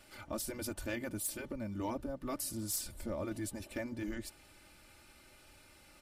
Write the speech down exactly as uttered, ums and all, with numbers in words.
Außerdem ist er Träger des Silbernen Lorbeerblatts. Das ist für alle, die es nicht kennen, die höchste